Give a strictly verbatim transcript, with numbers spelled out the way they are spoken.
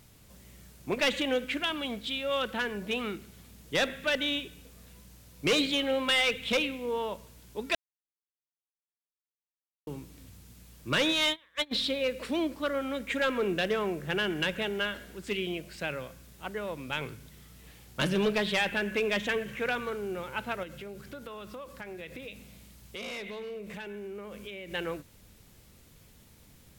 昔のキュラムンチオタンティン、やっぱり明治の前慶をおか万円安静군코로のキュラムンダリョンかななかな移りにくさろあれをまんまず昔アタンティンがシャンキュラムンのアタロチュンクとどうぞ考えて英語間の英だの